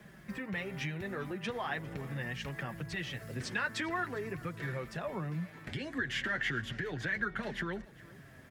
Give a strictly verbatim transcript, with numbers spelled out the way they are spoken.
through May, June, and early July before the national competition. But it's not too early to book your hotel room. Gingrich Structures builds agricultural